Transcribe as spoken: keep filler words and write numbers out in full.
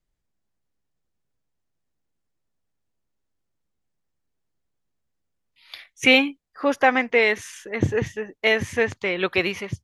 Sí, justamente es, es, es, es, este, lo que dices.